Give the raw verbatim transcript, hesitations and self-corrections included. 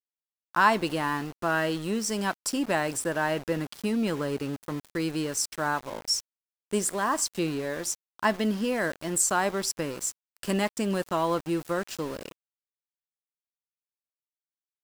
I began by using up tea bags that I had been accumulating from previous travels. These last few years, I've been here in cyberspace, connecting with all of you virtually.